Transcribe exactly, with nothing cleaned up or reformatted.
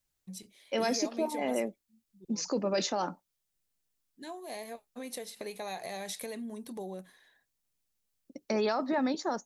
Eu E acho que realmente é uma é. série muito boa. Desculpa, pode falar. Não, é, realmente, eu acho que falei que ela, eu acho que ela é muito boa. É, e obviamente ela